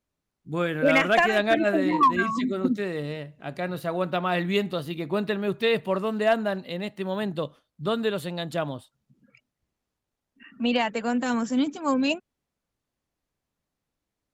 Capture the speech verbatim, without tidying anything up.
Bueno, la Buenas verdad que tardes, dan ganas de, de irse con ustedes, ¿eh? Acá no se aguanta más el viento, así que cuéntenme ustedes por dónde andan en este momento, dónde los enganchamos. Mira, te contamos, en este momento